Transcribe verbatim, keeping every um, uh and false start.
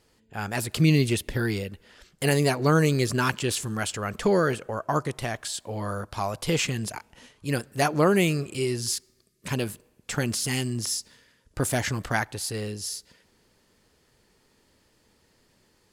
um, as a community, just period. And I think that learning is not just from restaurateurs or architects or politicians. You know, that learning is kind of transcends professional practices.